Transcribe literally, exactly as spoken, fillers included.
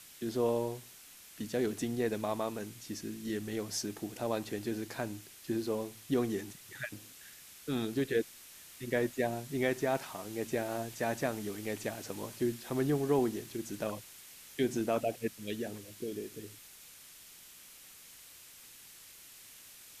比如说比较有经验的妈妈们，其实也没有食谱，她完全就是看，就是说用眼睛看，嗯，就觉得应该加应该加糖，应该加加酱油，应该加什么，就他们用肉眼就知道就知道大概怎么样了。对对对，